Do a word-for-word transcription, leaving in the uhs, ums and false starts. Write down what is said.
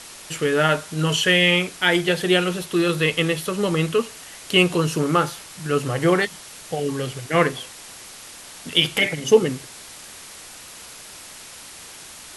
su edad. No sé, ahí ya serían los estudios de en estos momentos quién consume más, los mayores o los menores. ¿Y qué consumen?